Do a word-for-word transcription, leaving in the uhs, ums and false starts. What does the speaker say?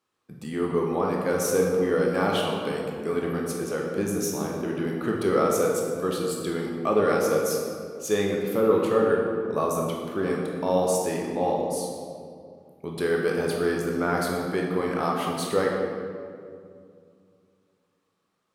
Diogo Monica said we are a national bank. The only difference is our business line. They were doing crypto assets versus doing other assets, saying that the federal charter allows them to preempt all state laws. Well, Deribit has raised the maximum Bitcoin option strike